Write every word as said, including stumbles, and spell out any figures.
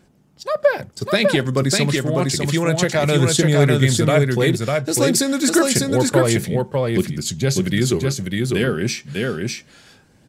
It's not bad. So not thank bad. you everybody so, so much for watching. So if you want to check out other simulator games that I've played, there's links in the description. Or probably if you look at the suggested videos over there-ish, there-ish.